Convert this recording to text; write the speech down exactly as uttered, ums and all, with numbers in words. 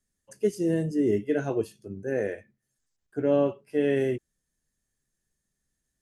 어떻게 지내는지 얘기를 하고 싶은데 그렇게